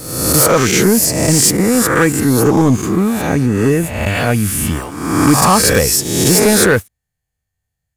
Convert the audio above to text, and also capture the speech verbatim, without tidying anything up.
The truth and experience breakthroughs that will improve how you live and how you feel. With Talkspace, just answer a